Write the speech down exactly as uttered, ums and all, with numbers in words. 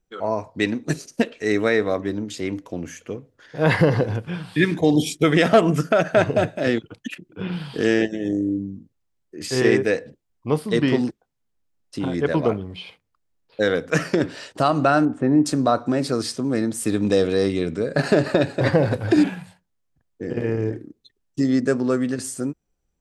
Diyorum. Ah benim eyvah eyvah benim şeyim konuştu. Benim konuştu bir anda. Eyvah. Ee, E, şeyde nasıl bir Apple ha, T V'de Apple'da var. mıymış? Evet. Tam ben senin için bakmaya çalıştım. Benim Siri'm devreye girdi. Ee, E, T V'de bulabilirsin.